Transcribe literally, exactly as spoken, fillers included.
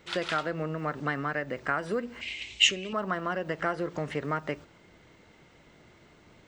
că avem un număr mai mare de cazuri și un număr mai mare de cazuri confirmate